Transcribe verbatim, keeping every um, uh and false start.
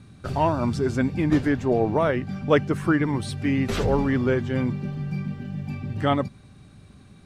Arms is an individual right, like the freedom of speech or religion. Gonna